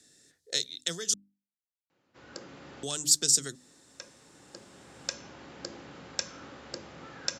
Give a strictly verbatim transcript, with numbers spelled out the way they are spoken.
Originally, one specific